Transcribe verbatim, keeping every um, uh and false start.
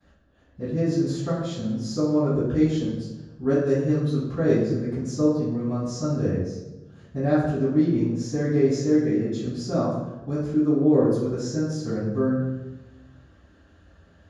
At his instructions some one of the patients read the hymns of praise in the consulting room on Sundays, and after the reading Sergey Sergeyitch himself went through the wards with a censer and burned